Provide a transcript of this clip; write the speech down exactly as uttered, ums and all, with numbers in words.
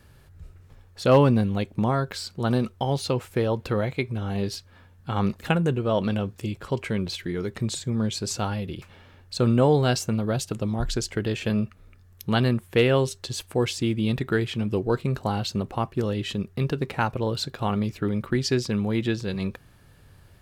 So, and then like Marx, Lenin also failed to recognize um, kind of the development of the culture industry or the consumer society. So no less than the rest of the Marxist tradition, Lenin fails to foresee the integration of the working class and the population into the capitalist economy through increases in wages and income.